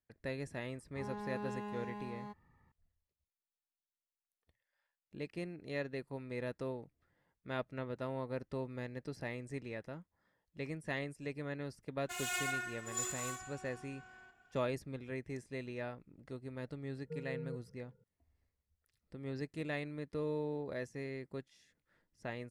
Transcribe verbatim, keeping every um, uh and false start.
लगता है कि साइंस में सबसे ज़्यादा सिक्योरिटी है। लेकिन यार देखो, मेरा तो, मैं अपना बताऊं अगर, तो मैंने तो साइंस ही लिया था। लेकिन साइंस लेके मैंने उसके बाद कुछ भी नहीं किया। मैंने साइंस बस ऐसी चॉइस मिल रही थी इसलिए लिया, क्योंकि मैं तो म्यूज़िक की लाइन में घुस गया। तो म्यूज़िक की लाइन में तो ऐसे कुछ साइंस